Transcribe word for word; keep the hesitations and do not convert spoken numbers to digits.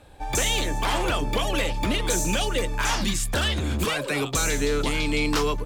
Bam, on a roll it, niggas know that I be stunting. Funny thing about it is, you ain't even know it,